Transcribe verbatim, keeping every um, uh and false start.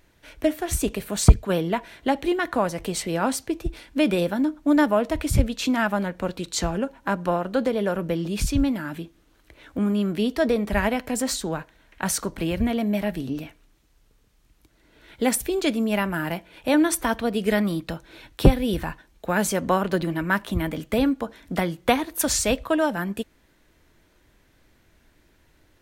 per far sì che fosse quella la prima cosa che i suoi ospiti vedevano una volta che si avvicinavano al porticciolo a bordo delle loro bellissime navi. Un invito ad entrare a casa sua, a scoprirne le meraviglie. La Sfinge di Miramare è una statua di granito che arriva, quasi a bordo di una macchina del tempo, dal terzo secolo avanti.